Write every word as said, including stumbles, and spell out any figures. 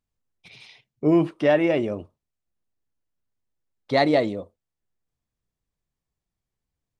Uf, ¿qué haría yo? ¿Qué haría yo?